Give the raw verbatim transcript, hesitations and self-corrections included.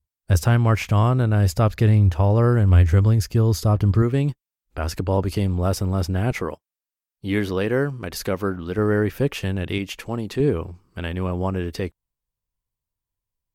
As time marched on and I stopped getting taller and my dribbling skills stopped improving, basketball became less and less natural. Years later, I discovered literary fiction at age twenty-two, and I knew I wanted to take